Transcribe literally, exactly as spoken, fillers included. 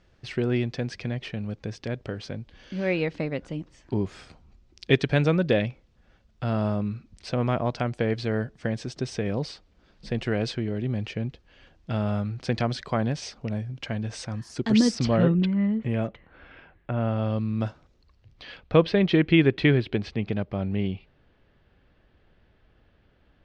this really intense connection with this dead person. Who are your favorite saints? Oof. It depends on the day. Um, some of my all-time faves are Francis de Sales, Saint Therese, who you already mentioned, um, Saint Thomas Aquinas, when I'm trying to sound super I'm a smart. Thomist. Yeah. Um, Pope Saint J P the Second has been sneaking up on me.